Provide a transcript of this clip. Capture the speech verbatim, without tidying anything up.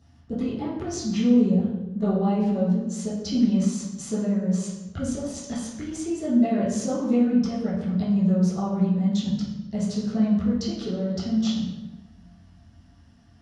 But the Empress Julia, the wife of Septimius Severus, possessed a species of merit so very different from any of those already mentioned, as to claim particular attention.